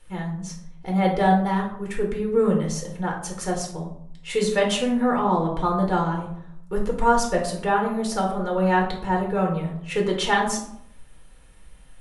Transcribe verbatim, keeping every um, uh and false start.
hands, and had done that which would be ruinous if not successful. She was venturing her all upon the die, with the prospects of drowning herself on the way out to Patagonia, should the chance